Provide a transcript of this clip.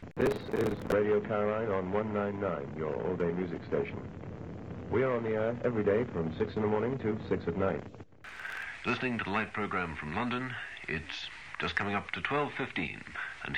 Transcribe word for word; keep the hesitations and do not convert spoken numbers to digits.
This is Radio Caroline on one ninety-nine, your all-day music station. We are on the air every day from six in the morning to six at night. Listening to the light program from London, it's just coming up to twelve fifteen. And